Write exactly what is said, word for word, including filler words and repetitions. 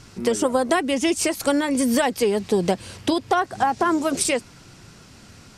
Те, що вода біжить ще з каналізації оттуда. Тут так, а там взагалі